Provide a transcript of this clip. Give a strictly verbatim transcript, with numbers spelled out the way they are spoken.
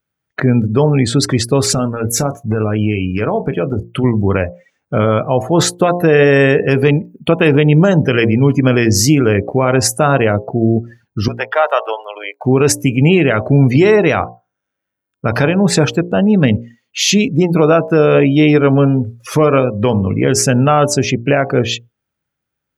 când Domnul Iisus Hristos s-a înălțat de la ei. Era o perioadă tulbure. Uh, au fost toate, even- toate evenimentele din ultimele zile, cu arestarea, cu judecata Domnului, cu răstignirea, cu învierea, la care nu se aștepta nimeni. Și dintr-o dată ei rămân fără Domnul. El se înalță și pleacă și